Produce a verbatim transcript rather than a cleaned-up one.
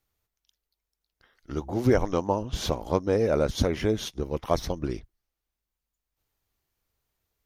Le Gouvernement s'en remet à la sagesse de votre assemblée.